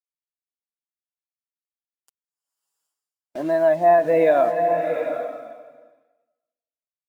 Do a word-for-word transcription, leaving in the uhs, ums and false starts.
And then I have a, uh,